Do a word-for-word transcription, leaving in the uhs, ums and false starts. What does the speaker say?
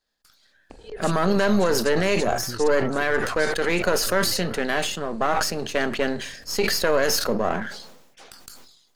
Among them was Venegas, who admired Puerto Rico's first international boxing champion, Sixto Escobar.